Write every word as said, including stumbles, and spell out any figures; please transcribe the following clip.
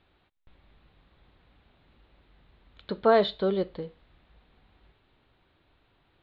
тупая что ли ты